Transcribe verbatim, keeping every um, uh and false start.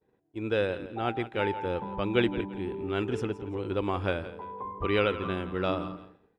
இந்த நாட்டிற்கு அளித்த பங்களிப்பிற்கு நன்றி செலுத்தும் விதமாக பொறியாளர் தின விழா